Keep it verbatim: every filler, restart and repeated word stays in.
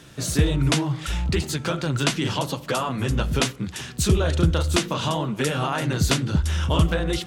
Ich sehe nur, dich zu kontern sind wie Hausaufgaben in der fünften. Zu leicht und das zu verhauen wäre eine Sünde. Und wenn ich